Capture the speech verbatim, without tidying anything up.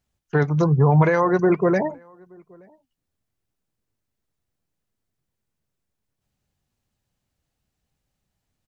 फिर तो तुम झूम रहे होगे बिल्कुल है।